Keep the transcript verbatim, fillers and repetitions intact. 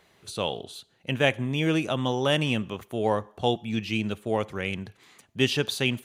souls. In fact, nearly a millennium before Pope Eugene the Fourth reigned, Bishop Saint